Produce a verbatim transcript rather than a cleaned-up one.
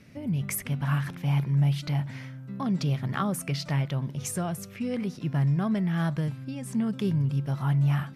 Phönix gebracht werden möchte und deren Ausgestaltung ich so ausführlich übernommen habe, wie es nur ging, liebe Ronja.